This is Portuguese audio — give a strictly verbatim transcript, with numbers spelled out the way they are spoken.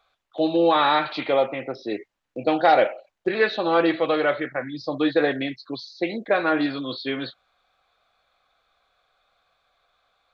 como a arte que ela tenta ser. Então, cara, trilha sonora e fotografia, para mim, são dois elementos que eu sempre analiso nos filmes.